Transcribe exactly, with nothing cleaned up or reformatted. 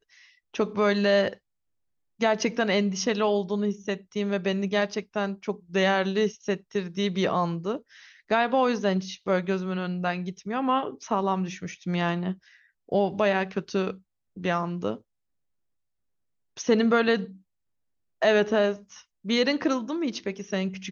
çok böyle gerçekten endişeli olduğunu hissettiğim ve beni gerçekten çok değerli hissettirdiği bir andı. Galiba o yüzden hiç böyle gözümün önünden gitmiyor ama sağlam düşmüştüm yani. O baya kötü bir andı. Senin böyle, evet evet, bir yerin kırıldı mı hiç peki senin